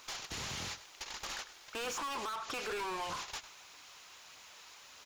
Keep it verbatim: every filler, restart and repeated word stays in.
Песни бабки Гренни.